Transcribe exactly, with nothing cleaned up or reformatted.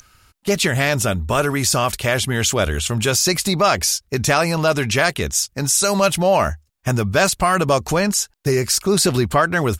Get your hands on buttery soft cashmere sweaters from just sixty bucks, Italian leather jackets, and so much more. And the best part about Quince, they exclusively partner with